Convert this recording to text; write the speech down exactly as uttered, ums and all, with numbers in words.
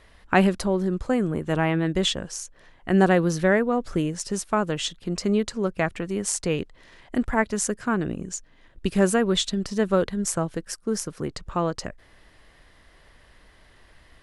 I have told him plainly that I am ambitious, and that I was very well pleased his father should continue to look after the estate and practice economies, because I wished him to devote himself exclusively to politics.